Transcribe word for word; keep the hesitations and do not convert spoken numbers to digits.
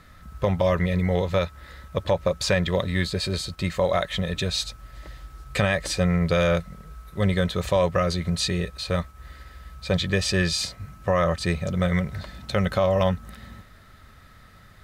bombard me anymore with a, a pop-up saying, do you want to use this as a default action? It just connects, and uh, when you go into a file browser you can see it. So essentially this is priority at the moment. Turn the car on.